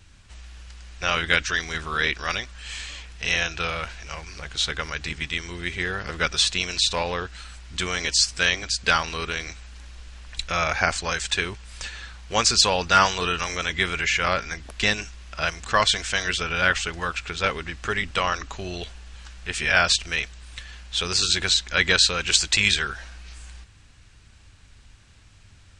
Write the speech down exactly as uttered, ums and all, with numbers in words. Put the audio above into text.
Now we've got Dreamweaver eight running, and uh, you know, like I said, I got my D V D movie here. I've got the Steam installer doing its thing. It's downloading uh, Half-Life two. Once it's all downloaded, I'm going to give it a shot, and again, I'm crossing fingers that it actually works, because that would be pretty darn cool if you asked me. So this is, I guess, uh, just a teaser